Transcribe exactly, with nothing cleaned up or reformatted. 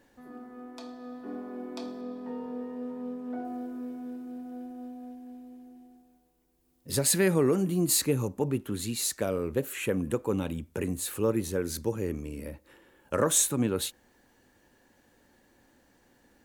Za svého londýnského pobytu získal ve všem dokonalý princ Florizel z Bohémie roztomilost